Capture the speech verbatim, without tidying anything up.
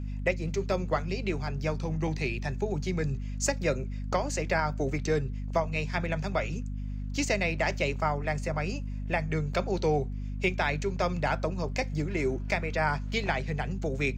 Đại diện Trung tâm Quản lý điều hành giao thông đô thị Thành phố Hồ Chí Minh xác nhận có xảy ra vụ việc trên vào ngày hai mươi lăm tháng bảy. Chiếc xe này đã chạy vào làn xe máy, làn đường cấm ô tô. Hiện tại trung tâm đã tổng hợp các dữ liệu camera ghi lại hình ảnh vụ việc